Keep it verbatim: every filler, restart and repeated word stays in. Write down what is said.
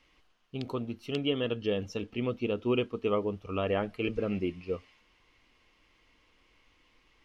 In condizioni di emergenza il primo tiratore poteva controllare anche il brandeggio.